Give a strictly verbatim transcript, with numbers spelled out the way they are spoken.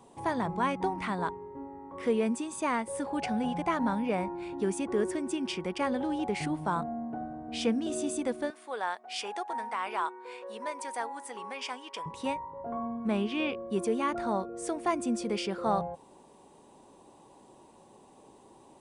犯懒不爱动弹了。可袁今夏似乎成了一个大忙人，有些得寸进尺地占了陆毅的书房，神秘兮兮地吩咐了谁都不能打扰，一闷就在屋子里闷上一整天。每日也就丫头送饭进去的时候，